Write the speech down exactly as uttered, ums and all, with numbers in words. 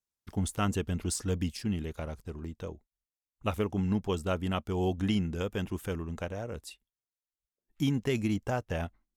circumstanțe pentru slăbiciunile caracterului tău, la fel cum nu poți da vina pe o oglindă pentru felul în care arăți. Integritatea